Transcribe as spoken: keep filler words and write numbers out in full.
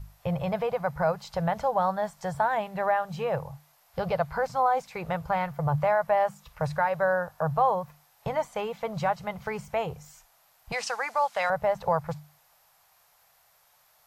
an innovative approach to mental wellness designed around you. You'll get a personalized treatment plan from a therapist, prescriber, or both in a safe and judgment-free space. Your Cerebral therapist or prescriber